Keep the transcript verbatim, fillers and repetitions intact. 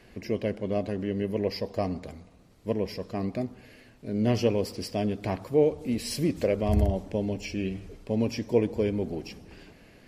Čuo taj podatak, bio mi je vrlo šokantan. Vrlo šokantan. Nažalost je stanje takvo i svi trebamo pomoći, pomoći koliko je moguće.